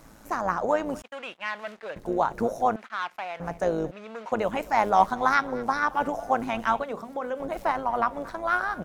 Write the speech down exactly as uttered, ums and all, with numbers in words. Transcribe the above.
สาระเว้ยมึงคิดดูดิงานวันเกิดกูอะทุกคนพาแฟนมาเจอมีมึงคนเดียวให้แฟนรอข้างล่างมึงบ้าป่ะทุกคนแฮงเอาท์กันอยู่ข้างบนแล้วมึงให้แฟนรอรับมึงข้างล่าง